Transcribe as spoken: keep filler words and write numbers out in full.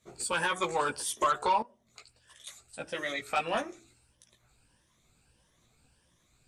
So I have the word sparkle. That's a really fun one.